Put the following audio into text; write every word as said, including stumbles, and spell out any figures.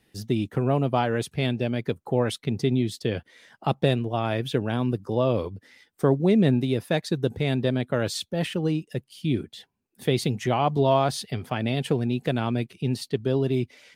The coronavirus pandemic, of course, continues to upend lives around the globe. For women, the effects of the pandemic are especially acute, facing job loss and financial and economic instability.